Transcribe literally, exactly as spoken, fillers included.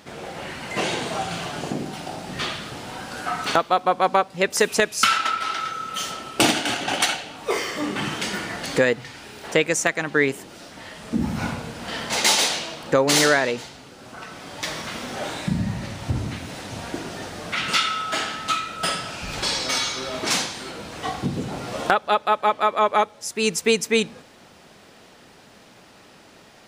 Up, up, up, up, up. Hips, hips, hips. Good. Take a second to breathe. Go when you're ready. Up, up, up, up, up, up, up. Speed, speed, speed.